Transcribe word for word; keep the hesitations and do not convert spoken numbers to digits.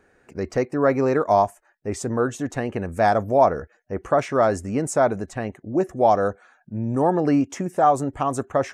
They take the regulator off, they submerge their tank in a vat of water. They pressurize the inside of the tank with water, normally two thousand pounds of pressure